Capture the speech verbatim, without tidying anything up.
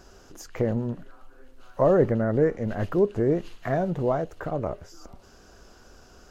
It came originally in agouti and white colors.